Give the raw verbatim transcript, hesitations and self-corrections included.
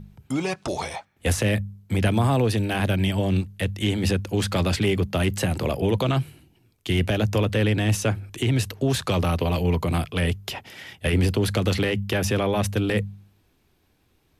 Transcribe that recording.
Yle Puhe. Ja se, mitä mä haluaisin nähdä, niin on, että ihmiset uskaltaisi liikuttaa itseään tuolla ulkona, kiipeillä tuolla telineissä. Ihmiset uskaltaa tuolla ulkona leikkiä. Ja ihmiset uskaltaisi leikkiä siellä lasten le-